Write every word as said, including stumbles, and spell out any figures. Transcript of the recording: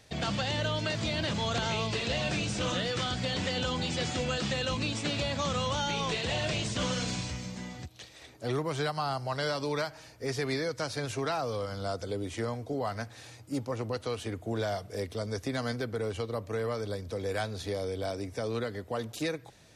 Pero me tiene morado. Mi televisor. Se baja el telón y se sube el telón y sigue jorobado. Mi televisor. El grupo se llama Moneda Dura. Ese video está censurado en la televisión cubana y por supuesto circula eh, clandestinamente, pero es otra prueba de la intolerancia de la dictadura, que cualquier